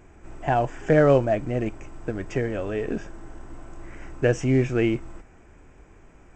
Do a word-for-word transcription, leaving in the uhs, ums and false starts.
how ferromagnetic the material is. That's usually